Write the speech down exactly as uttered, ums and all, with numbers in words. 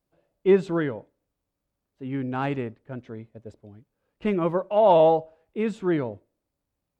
Israel. It's a united country at this point. King over all Israel.